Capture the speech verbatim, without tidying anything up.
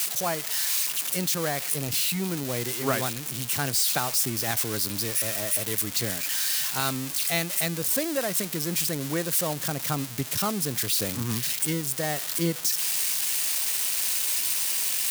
quite interact in a human way to everyone. Right. He kind of spouts these aphorisms at, at, at every turn. Um, and, and the thing that I think is interesting, and where the film kind of come, becomes interesting, mm-hmm. is that it